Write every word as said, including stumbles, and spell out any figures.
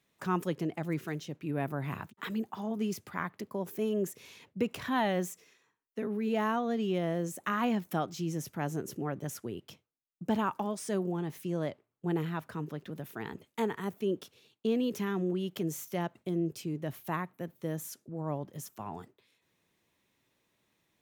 conflict in every friendship you ever have. I mean, all these practical things, because the reality is I have felt Jesus' presence more this week, but I also want to feel it when I have conflict with a friend. And I think anytime we can step into the fact that this world is fallen,